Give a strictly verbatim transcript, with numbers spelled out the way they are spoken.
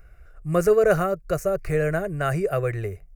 मजवर हा कसा खेळणा नाही आवडले.